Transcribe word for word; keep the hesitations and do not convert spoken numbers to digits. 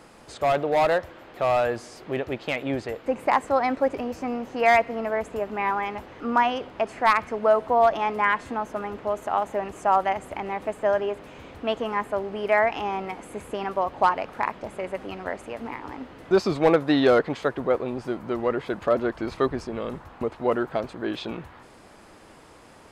Discard the water because we, we can't use it. Successful implementation here at the University of Maryland might attract local and national swimming pools to also install this in their facilities, making us a leader in sustainable aquatic practices at the University of Maryland. This is one of the uh, constructed wetlands that the Watershed Project is focusing on with water conservation.